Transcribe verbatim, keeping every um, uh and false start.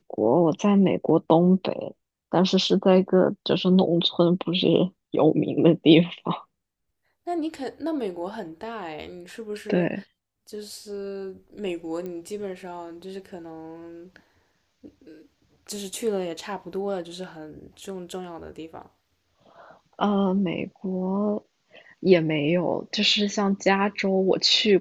国我在美国东北，但是是在一个就是农村，不是有名的地方。那你肯，那美国很大哎，你是不是对，就是美国？你基本上就是可能就是去了也差不多了，就是很重重要的地方。呃，美国也没有，就是像加州我去